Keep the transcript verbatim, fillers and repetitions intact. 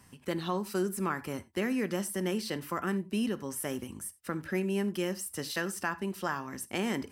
then Whole Foods Market. They're your destination for unbeatable savings, from premium gifts to show-stopping flowers and